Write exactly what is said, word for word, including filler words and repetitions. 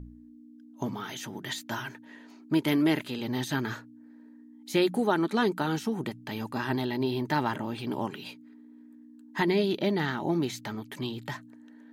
Omaisuudestaan. Miten merkillinen sana. Se ei kuvannut lainkaan suhdetta, joka hänellä niihin tavaroihin oli. Hän ei enää omistanut niitä.